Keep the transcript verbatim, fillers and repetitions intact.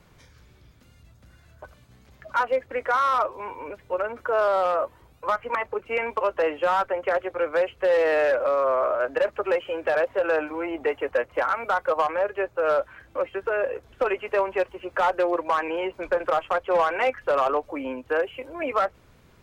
Aș explica spunând că va fi mai puțin protejat în ceea ce privește uh, drepturile și interesele lui de cetățean dacă va merge să, nu știu, să solicite un certificat de urbanism pentru a-și face o anexă la locuință și nu îi va